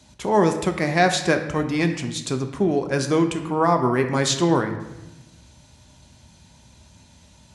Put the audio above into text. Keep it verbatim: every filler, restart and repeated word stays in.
Torith took a half step toward the entrance to the pool as though to corroborate my story.